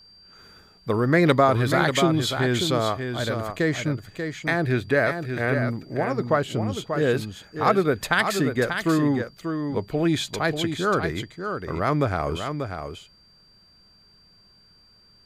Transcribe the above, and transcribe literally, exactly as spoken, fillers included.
The remain about, the his, remain actions, about his actions, his, uh, his identification, identification, and his death. And, his and, death. one, and of the questions one of the questions is, is how did a taxi, did a get, taxi through get through the police, the tight, police security tight security around the house? Around the house.